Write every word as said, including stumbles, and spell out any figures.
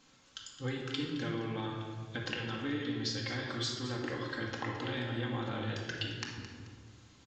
Võid kindel olla, et renoveerimise käigus tuleb rohkelt probleeme jamadal hetki.